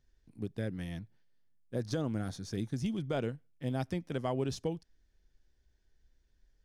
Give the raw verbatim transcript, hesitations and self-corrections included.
with that man, that gentleman, I should say, because he was better. And I think that if I would have spoke